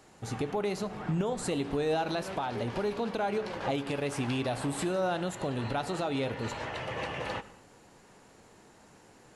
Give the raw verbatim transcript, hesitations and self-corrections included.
Así que por eso no se le puede dar la espalda y por el contrario hay que recibir a sus ciudadanos con los brazos abiertos.